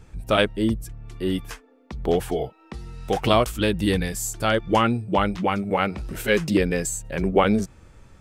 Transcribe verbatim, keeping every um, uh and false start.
type eight eight four four. For Cloudflare D N S, type one one one one preferred D N S and one